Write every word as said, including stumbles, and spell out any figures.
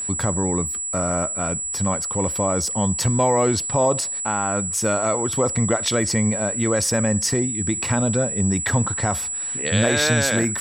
We'll cover all of uh, uh, tonight's qualifiers on tomorrow's pod. And uh, it's worth congratulating uh, U S M N T, who beat Canada in the CONCACAF yeah. Nations League